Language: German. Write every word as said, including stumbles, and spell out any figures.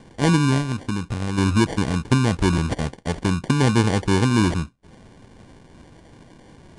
einigen Jahren findet parallel hierzu ein Kinderpodium statt, auf dem Kinder durchaus hören lesen.